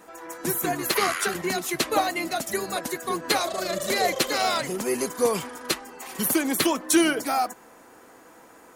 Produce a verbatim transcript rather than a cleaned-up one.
Milico, Hiseni Sochi